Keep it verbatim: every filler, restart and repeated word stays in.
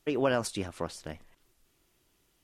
What else do you have for us today?